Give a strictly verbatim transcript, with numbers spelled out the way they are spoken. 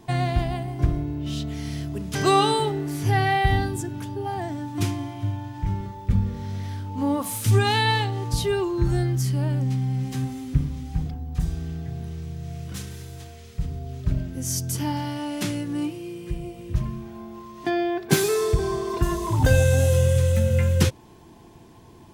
when both hands are climbing, more fragile than time. This time.